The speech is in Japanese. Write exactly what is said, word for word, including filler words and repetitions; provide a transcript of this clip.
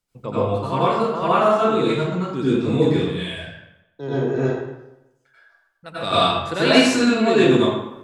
なんかもう変わらざ、変わらざるを得なくなってると思うけどね。うんうん。なんか、プライスモデルの